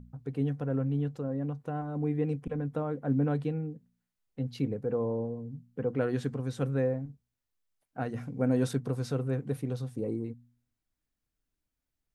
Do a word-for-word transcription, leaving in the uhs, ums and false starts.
pequeños para los niños todavía no está muy bien implementado, al, al menos aquí en, en Chile, pero, pero claro, yo soy profesor de, ah, ya, bueno, yo soy profesor de, de filosofía y